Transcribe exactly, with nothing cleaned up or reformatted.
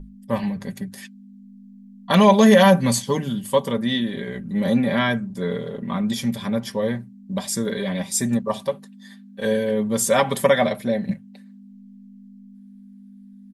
فاهمك اكيد. انا والله قاعد مسحول الفتره دي، بما اني قاعد آه، ما عنديش امتحانات شويه، بحسد يعني احسدني براحتك. آه، بس قاعد بتفرج على افلام يعني.